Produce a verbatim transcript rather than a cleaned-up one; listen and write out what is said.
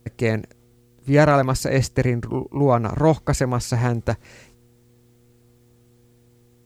jälkeen vierailemassa Esterin luona, rohkaisemassa häntä